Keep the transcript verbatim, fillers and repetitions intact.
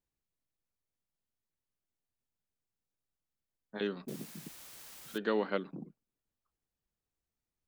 ايوه، في جو حلو.